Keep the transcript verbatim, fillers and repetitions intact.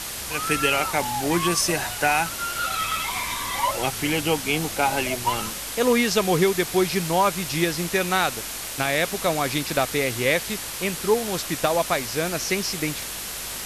A Federal acabou de acertar a filha de alguém no carro ali, mano. Heloísa morreu depois de nove dias internada. Na época, um agente da P R F entrou no hospital à paisana sem se identificar.